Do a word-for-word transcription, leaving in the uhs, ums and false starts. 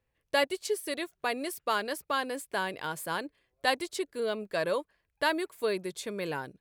تَتہِ چھِ صرف پننِس پانس پانس تانۍ آسان تَتہِ چھِ کٲم کرو تمیُک فٲیدٕ چھِ مِلان۔